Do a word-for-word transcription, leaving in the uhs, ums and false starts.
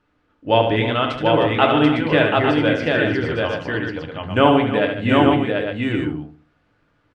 While being an entrepreneur, While being I believe you can. I believe you can. Here's where that security is going to come from. Knowing that, knowing that you